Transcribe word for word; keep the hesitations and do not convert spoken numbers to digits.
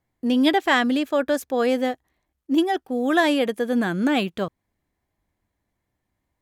നിങ്ങടെ family photos പോയത് നിങ്ങൾ കൂൾ ആയി എടുത്തത് നന്നായിട്ടോ.